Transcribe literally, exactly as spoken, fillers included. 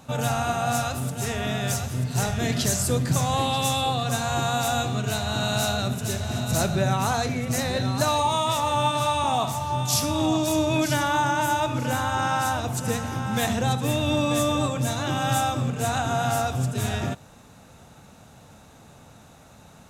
رفته همه کس و کارم رفته فبعین الله چونم رفته مهربونم رفته